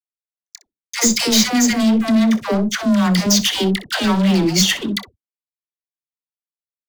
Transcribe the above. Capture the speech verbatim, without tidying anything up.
The station is an eight minute walk from Norton Street along Railway Street.